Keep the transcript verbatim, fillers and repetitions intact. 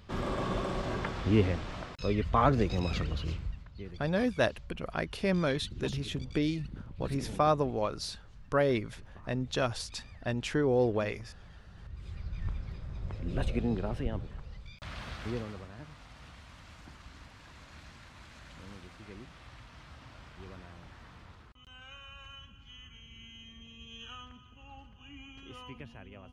ये है, तो ये पार्क देखें माशाल्लाह से। I know that, but I care most that he should be what his father was, brave and just and true always. लच ग्रीन ग्रास है यहाँ पे, ये उन्होंने बनाया था, बेसिकली ये बनाया है। स्पीकर सारी आवाज